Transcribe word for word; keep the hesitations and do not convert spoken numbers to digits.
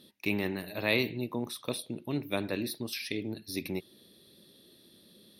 gingen Reinigungskosten und Vandalismusschäden signifikant.